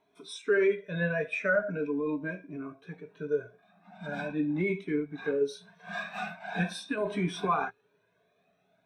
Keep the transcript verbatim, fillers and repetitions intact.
straight, and then I sharpened it a little bit, you know, took it to the, uh, I didn't need to because it's still too slack.